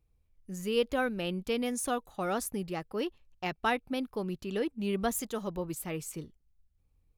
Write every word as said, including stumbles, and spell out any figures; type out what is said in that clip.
যিয়ে তেওঁৰ মেইণ্টেনেঞ্চৰ খৰচ নিদিয়াকৈ এপাৰ্টমেণ্ট কমিটিলৈ নিৰ্বাচিত হ'ব বিচাৰিছিল।